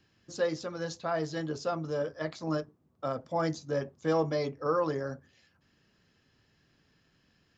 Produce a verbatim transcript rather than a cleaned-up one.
say some of this ties into some of the excellent uh, points that Phil made earlier.